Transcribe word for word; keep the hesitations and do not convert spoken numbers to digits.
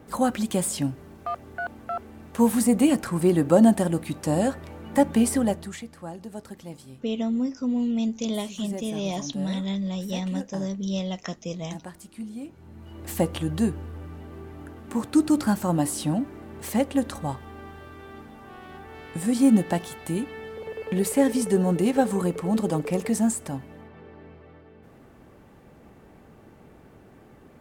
Micro-application. Pour vous aider à trouver le bon interlocuteur, tapez sur la touche étoile de votre clavier. Pero muy comúnmente la gente de Asmara la llama todavía la catedral. En particulier, faites le deux. Pour toute autre information, faites le trois. Veuillez ne pas quitter. Le service demandé va vous répondre dans quelques instants.